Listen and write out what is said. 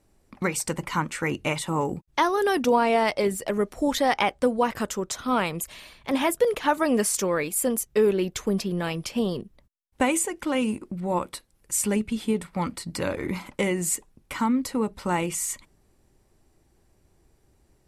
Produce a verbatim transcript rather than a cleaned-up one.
rest of the country at all. Alan O'Dwyer is a reporter at the Waikato Times and has been covering the story since early twenty nineteen. Basically, what Sleepyhead want to do is come to a place